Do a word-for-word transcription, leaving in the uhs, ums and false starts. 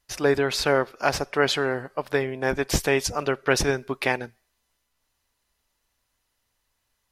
He later served as a Treasurer of the United States under President Buchanan.